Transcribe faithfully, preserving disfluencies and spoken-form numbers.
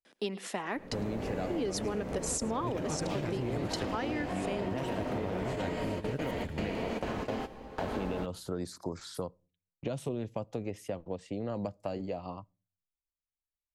In fact, he is one of the smallest of the entire family. Alla fine del nostro discorso, già solo il fatto che sia così una battaglia